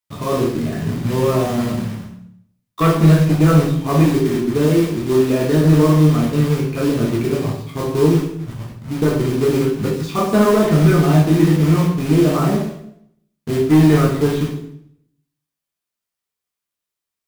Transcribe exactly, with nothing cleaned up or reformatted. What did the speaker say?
خالص يعني. هو فكرت ناس كتيرة من صحابي اللي في الابتدائي والاعدادي برضه مع اني بنتكلم قبل كده مع الصحاب دول، دي كانت بالنسبة لي بس صحاب ثانوي بقى كملوا معايا، في اللي كملوا في الليلة معايا وفي اللي ما دخلش